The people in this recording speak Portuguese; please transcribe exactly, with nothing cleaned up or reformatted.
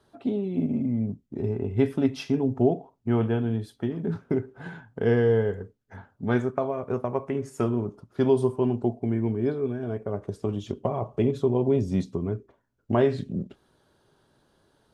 que é, refletindo um pouco, me olhando no espelho, é, mas eu tava, eu tava pensando, filosofando um pouco comigo mesmo, né? Naquela questão de tipo, ah, penso, logo existo, né? Mas